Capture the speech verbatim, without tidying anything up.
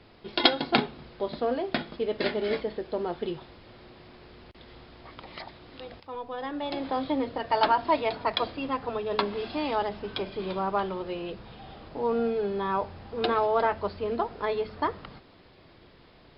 Delicioso pozole, y de preferencia se toma frío. Bueno, como podrán ver, entonces nuestra calabaza ya está cocida, como yo les dije. Ahora sí que se llevaba lo de una, una hora cociendo. Ahí está.